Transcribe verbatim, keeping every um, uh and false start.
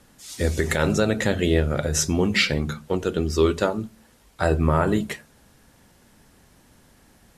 Er begann seine Karriere als Mundschenk unter dem Sultan al-Malik.